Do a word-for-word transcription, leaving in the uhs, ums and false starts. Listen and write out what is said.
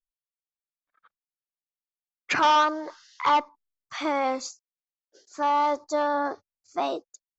John Appleseed Feather Fade